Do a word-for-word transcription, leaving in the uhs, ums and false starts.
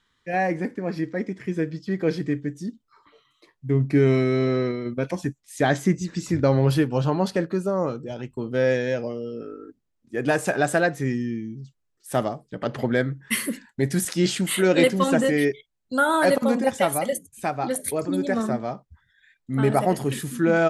Ah, exactement, j'ai pas été très habitué quand j'étais petit. Donc euh, maintenant, c'est c'est assez difficile d'en manger. Bon, j'en mange quelques-uns, des haricots verts. euh, Il y a de la, sa- la salade, c'est ça va, il n'y a pas de problème. Mais tout ce qui est chou-fleur et Les tout, pommes ça de... c'est. Non, Euh, les pommes de pommes de terre, ça terre, c'est va, le, ça le va. Ouais, strict pommes de terre, ça minimum. va. Mais Non, par c'est le contre, strict chou-fleur, minimum.